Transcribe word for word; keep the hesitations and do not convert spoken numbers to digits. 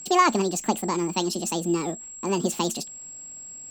be like, and then he just clicks the button on the thing and she just says no, and then his face just